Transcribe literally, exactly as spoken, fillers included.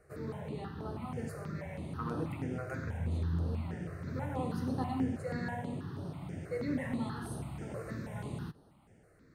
Awalnya bikin rata kecil. Cuman kalau di sini kadang hujan, jadi udah malas.